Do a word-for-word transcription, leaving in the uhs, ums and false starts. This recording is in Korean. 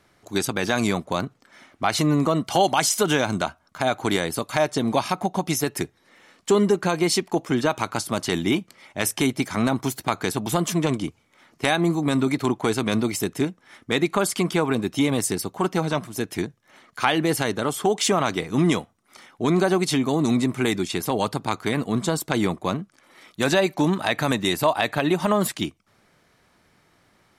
국에서 매장 이용권, 맛있는 건 더 맛있어져야 한다. 카야코리아에서 카야잼과 하코커피 세트, 쫀득하게 씹고 풀자 바카스마 젤리, 에스케이티 강남 부스트파크에서 무선 충전기, 대한민국 면도기 도르코에서 면도기 세트, 메디컬 스킨케어 브랜드 디엠에스에서 코르테 화장품 세트, 갈배 사이다로 속 시원하게 음료, 온 가족이 즐거운 웅진 플레이 도시에서 워터파크 앤 온천 스파 이용권, 여자의 꿈 알카메디에서 알칼리 환원수기,